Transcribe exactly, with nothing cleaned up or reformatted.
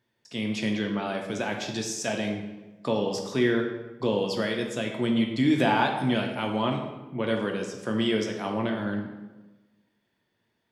Game changer in my life was actually just setting goals, clear goals, right? It's like when you do that and you're like, I want whatever it is. For me, it was like, I want to earn